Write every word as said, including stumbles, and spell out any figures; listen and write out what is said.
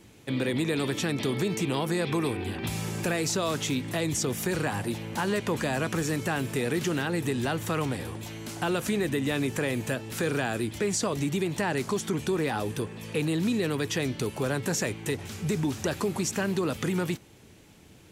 millenovecentoventinove a Bologna. Tra i soci Enzo Ferrari, all'epoca rappresentante regionale dell'Alfa Romeo. Alla fine degli anni trenta, Ferrari pensò di diventare costruttore auto e nel millenovecentoquarantasette debutta conquistando la prima vittoria.